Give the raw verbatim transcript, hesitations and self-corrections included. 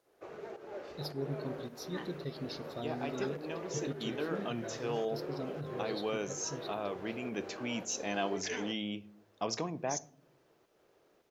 Es wurden komplizierte technische Fallen Yeah, I didn't notice it either until I was uh, reading the tweets and I was re I was going back